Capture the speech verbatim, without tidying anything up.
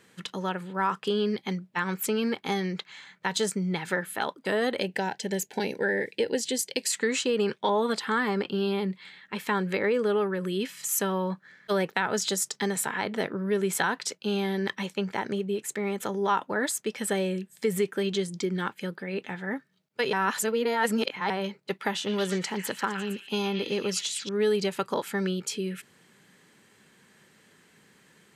a lot of rocking and bouncing, and that just never felt good. It got to this point where it was just excruciating all the time, and I found very little relief. So like that was just an aside that really sucked, and I think that made the experience a lot worse because I physically just did not feel great ever. But yeah, so my depression was intensifying, and it was just really difficult for me to